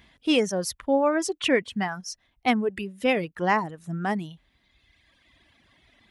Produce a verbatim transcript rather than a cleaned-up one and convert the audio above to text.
He is as poor as a church mouse, and would be very glad of the money."